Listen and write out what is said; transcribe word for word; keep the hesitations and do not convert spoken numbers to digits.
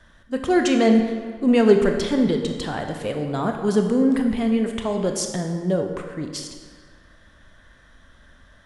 The clergyman, who merely pretended to tie the fatal knot, was a boon companion of Talbot's and no priest.